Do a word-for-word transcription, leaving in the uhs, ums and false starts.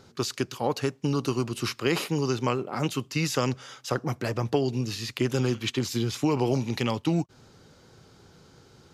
das getraut hätten, nur darüber zu sprechen oder es mal anzuteasern, sagt man, bleib am Boden, das ist, geht ja nicht, wie stellst du dir das vor, warum denn genau du?